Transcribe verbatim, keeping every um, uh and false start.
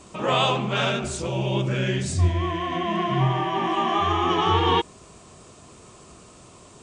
Drum and so they sing.